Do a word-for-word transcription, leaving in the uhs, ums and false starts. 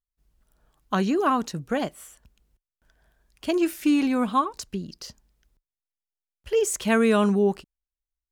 Are you out of breath? Can you feel your heartbeat? Please carry on walking.